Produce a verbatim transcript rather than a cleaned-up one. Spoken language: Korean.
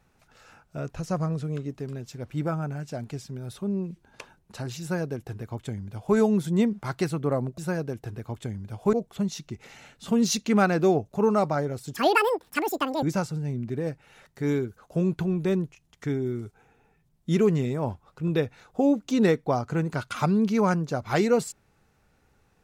어, 타사 방송이기 때문에 제가 비방은 하지 않겠습니다. 손 잘 씻어야 될 텐데 걱정입니다. 호용수님, 밖에서 돌아오면 씻어야 될 텐데 걱정입니다. 꼭 손 씻기. 손 씻기만 해도 코로나 바이러스 절반은 잡을 수 있다는 게 의사 선생님들의 그 공통된 그 이론이에요. 그런데 호흡기 내과, 그러니까 감기 환자, 바이러스